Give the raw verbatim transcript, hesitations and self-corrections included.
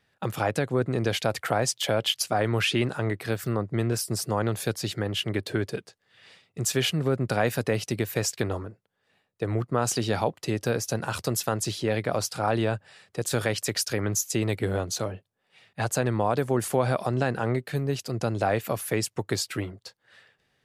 Am Freitag wurden in der Stadt Christchurch zwei Moscheen angegriffen und mindestens neunundvierzig Menschen getötet. Inzwischen wurden drei Verdächtige festgenommen. Der mutmaßliche Haupttäter ist ein achtundzwanzigjähriger Australier, der zur rechtsextremen Szene gehören soll. Er hat seine Morde wohl vorher online angekündigt und dann live auf Facebook gestreamt.